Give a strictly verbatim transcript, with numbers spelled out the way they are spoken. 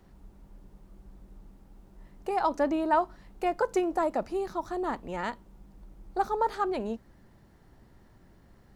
แกออกจะดีแล้วแกก็จริงใจกับพี่เขาขนาดเนี้ยแล้วเขามาทำอย่างนี้